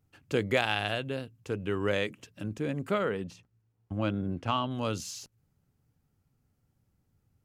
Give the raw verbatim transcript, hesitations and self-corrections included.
to guide, to direct, and to encourage. When Tom was